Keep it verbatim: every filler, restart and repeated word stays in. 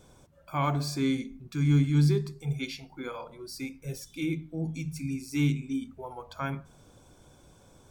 How to say, do you use it in Haitian Creole? You will say, est-ce que ou utilisez li? One more time.